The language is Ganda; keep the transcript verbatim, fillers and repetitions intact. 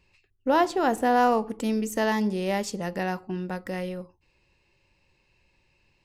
Lwaki wasalawo okutimbisa langi eya kiragala ku mbaga yo?